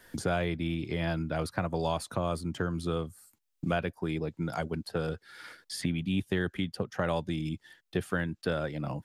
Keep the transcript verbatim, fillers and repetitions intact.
anxiety, and I was kind of a lost cause in terms of medically. Like I went to C B D therapy, to, tried all the different, uh, you know,